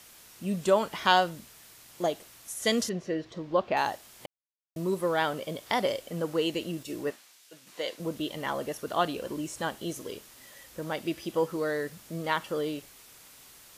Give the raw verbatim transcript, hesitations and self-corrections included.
you don't have, like, sentences to look at and move around and edit in the way that you do with, that would be analogous with audio, at least not easily. There might be people who are naturally